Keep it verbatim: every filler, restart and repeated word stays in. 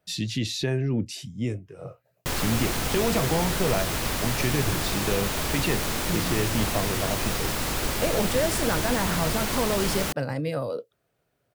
实际深入体验的景点。所以我想观光客来，我们绝对很值得推荐那些地方让大家去走。哎，我觉得市长刚才好像透露一些本来没有